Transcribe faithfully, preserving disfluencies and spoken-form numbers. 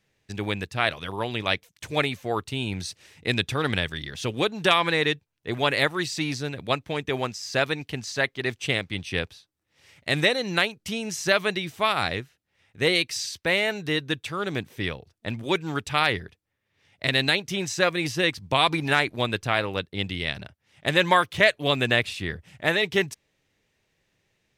to win the title. There were only like twenty-four teams in the tournament every year. So Wooden dominated. They won every season. At one point, they won seven consecutive championships. And then in nineteen seventy-five, they expanded the tournament field, and Wooden retired. And in nineteen seventy-six, Bobby Knight won the title at Indiana. And then Marquette won the next year. And then Kentucky.